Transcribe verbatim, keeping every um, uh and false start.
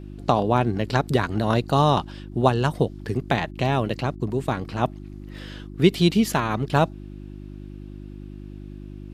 ต่อวันนะครับอย่างน้อยก็วันละ หกถึงแปด แก้วนะครับคุณผู้ฟังครับวิธีที่สามครับ